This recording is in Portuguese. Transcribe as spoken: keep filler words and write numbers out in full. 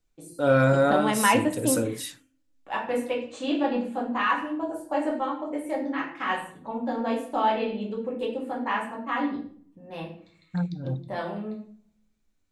Então Ah, é sim, mais assim, interessante. a perspectiva ali do fantasma enquanto as coisas vão acontecendo na casa, e contando a história ali do porquê que o fantasma tá ali, né? Então,